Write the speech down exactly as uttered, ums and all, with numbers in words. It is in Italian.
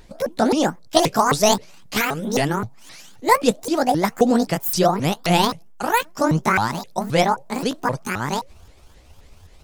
tutto mio, che le cose cambiano. L'obiettivo della comunicazione è raccontare, ovvero riportare